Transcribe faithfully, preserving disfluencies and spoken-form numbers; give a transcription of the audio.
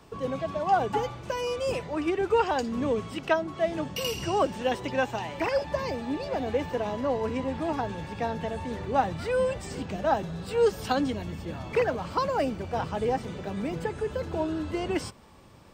手の方は絶対にお昼ご飯の時間帯のピークをずらしてください。大体ユニバのレストランのお昼ご飯の時間帯のピークはじゅういちじからじゅうさんじなんですよ。けどもハロウィンとか春休みとかめちゃくちゃ混んでるし